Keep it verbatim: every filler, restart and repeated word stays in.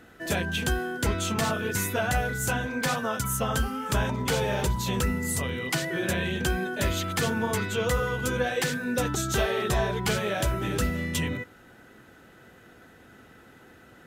Tek uçmak istersen kanatsan ben göyerçin soyuq üreyin eşk tomurcuq ürəyimdə çiçəklər göyərmir kim